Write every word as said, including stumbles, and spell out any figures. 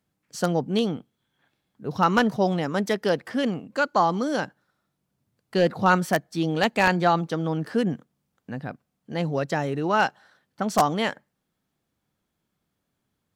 สงบนิ่งหรือความมั่นคงเนี่ยมันจะเกิดขึ้นก็ต่อเมื่อเกิดความสัตย์จริงและการยอมจำนนขึ้นนะครับในหัวใจหรือว่าทั้งสองเนี่ย